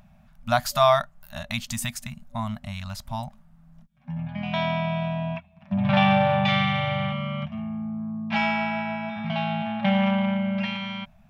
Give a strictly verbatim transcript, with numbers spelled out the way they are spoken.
Blackstar uh, H D sixty on a Les Paul.